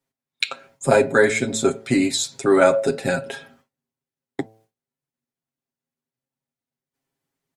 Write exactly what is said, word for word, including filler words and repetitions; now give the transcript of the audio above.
Vibrations of peace throughout the tent.